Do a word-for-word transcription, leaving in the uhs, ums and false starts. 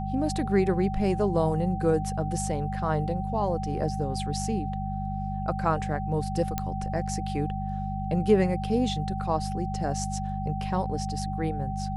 he must agree to repay the loan in goods of the same kind and quality as those received, a contract most difficult to execute, and giving occasion to costly tests and countless disagreements.